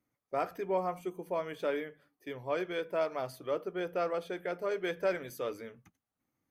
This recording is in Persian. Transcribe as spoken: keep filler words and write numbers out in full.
وقتی با هم شکوفا میشویم، تیم‌های بهتر، محصولات بهتر و شرکت‌های بهتری میسازیم.